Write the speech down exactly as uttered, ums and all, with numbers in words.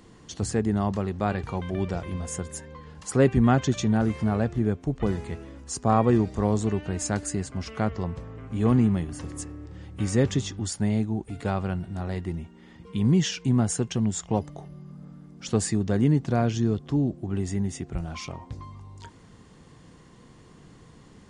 što sedi na obali bare kao Buda ima srce. Slepi mačići nalik na lepljive pupoljke spavaju u prozoru kraj saksije s muškatlom i oni imaju srce. I zečić u snegu i gavran na ledini. I miš ima srčanu sklopku. Što si u daljini tražio, tu u blizini si pronašao.